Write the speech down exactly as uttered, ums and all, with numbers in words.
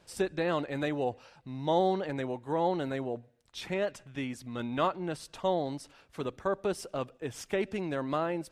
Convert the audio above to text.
sit down and they will moan and they will groan and they will chant these monotonous tones for the purpose of escaping their minds